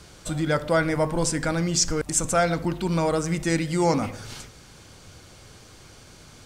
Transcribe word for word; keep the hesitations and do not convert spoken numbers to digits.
Обсудили актуальные вопросы экономического и социально-культурного развития региона.